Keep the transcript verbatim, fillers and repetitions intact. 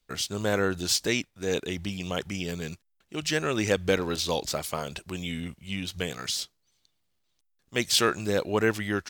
no matter the state that a bean might be in, and you'll generally have better results, I find, when you use banners. Make certain that whatever you're